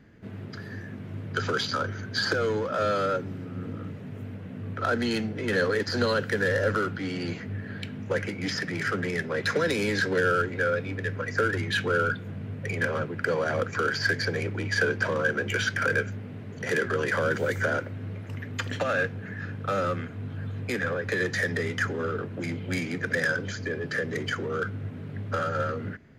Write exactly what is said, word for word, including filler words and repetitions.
the first time. So, uh, I mean, you know, it's not going to ever be like it used to be for me in my twenties where, you know, and even in my thirties where, you know, I would go out for six and eight weeks at a time and just kind of hit it really hard like that. But, um, you know, I did a ten-day tour. We, we, the band, did a ten-day tour. Um,